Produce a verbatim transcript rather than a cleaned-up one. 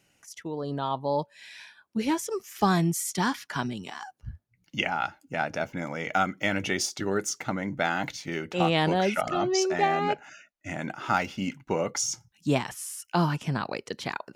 Tooley novel. We have some fun stuff coming up. Yeah, yeah, definitely. Um, Anna J. Stewart's coming back to Talk Anna's Bookshops and, and High Heat Books. Yes. Oh, I cannot wait to chat with